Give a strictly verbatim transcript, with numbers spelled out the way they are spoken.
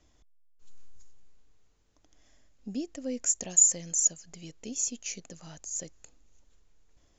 битва экстрасенсов две тысячи двадцать